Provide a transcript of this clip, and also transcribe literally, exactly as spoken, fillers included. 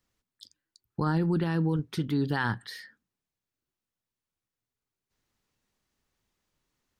Why would I want to do that?